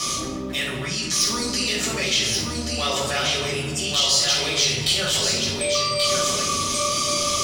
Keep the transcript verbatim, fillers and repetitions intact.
and read through the information while evaluating each situation carefully.